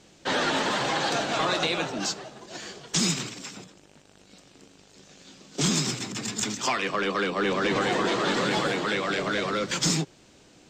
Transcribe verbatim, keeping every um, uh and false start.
Harley Davidsons. Harley, Harley, Harley, Harley, Harley, Harley, Harley, Harley, Harley, Harley, Harley, Harley, Harley.